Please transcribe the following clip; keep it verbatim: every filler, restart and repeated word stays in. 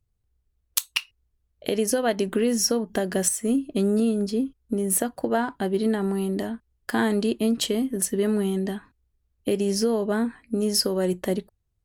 Erizooba degrees z'obutagasi enyingi niziza kuba abiri na mwenda kandi enkye zibe mwenda. Erizooba n'izooba ritari